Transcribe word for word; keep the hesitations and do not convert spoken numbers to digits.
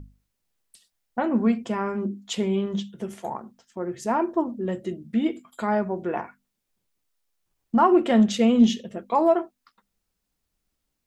And we can change the font. For example, let it be Kaibo Black. Now we can change the color.